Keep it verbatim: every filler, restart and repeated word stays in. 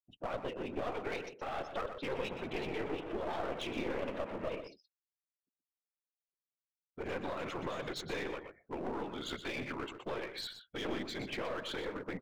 Right, you have a great uh, start to your week. We're getting your week. We'll average you here in a couple of days. The headlines remind us daily. The world is a dangerous place. The elites in charge say everything